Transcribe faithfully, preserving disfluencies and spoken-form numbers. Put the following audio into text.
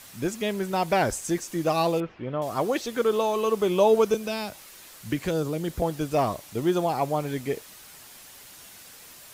this game is not bad. sixty dollars, you know. I wish it could have lowered a little bit lower than that, because let me point this out. The reason why I wanted to get